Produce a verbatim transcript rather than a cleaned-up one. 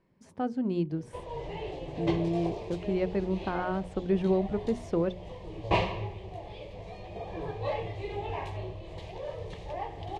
nos Estados Unidos. E eu queria perguntar sobre o João Professor.